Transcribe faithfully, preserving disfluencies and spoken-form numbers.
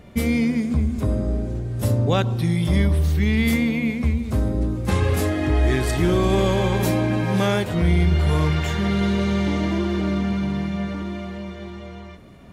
What do you feel? Is your my dream come true?